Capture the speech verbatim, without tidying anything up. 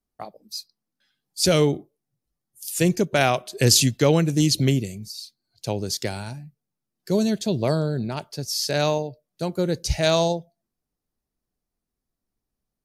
problems. So think about, as you go into these meetings, I told this guy, go in there to learn, not to sell. Don't go to tell.